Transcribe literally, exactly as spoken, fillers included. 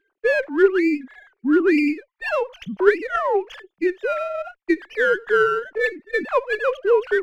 Not really. Really. No. Right now, it's, uh, it's character and, and, and, and, and,